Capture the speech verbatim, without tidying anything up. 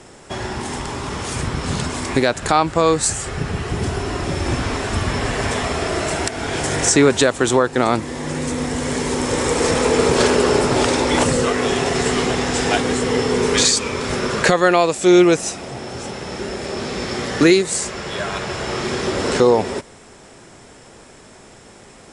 We got the compost. Let's see what Jeffers working on. Just covering all the food with leaves? Yeah. Cool.